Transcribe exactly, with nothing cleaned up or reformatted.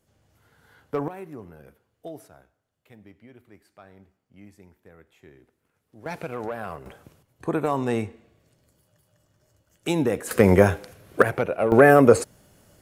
The radial nerve also can be beautifully explained using TheraTube. Wrap it around, put it on the index finger, wrap it around the